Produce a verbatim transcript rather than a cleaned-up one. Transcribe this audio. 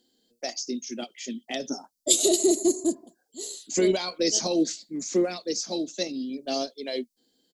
best introduction ever. throughout this whole throughout this whole thing, uh, you know,